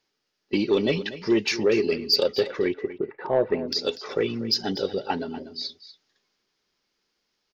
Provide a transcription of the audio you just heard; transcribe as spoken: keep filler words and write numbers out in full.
The ornate bridge railings are decorated with carvings of cranes and other animals.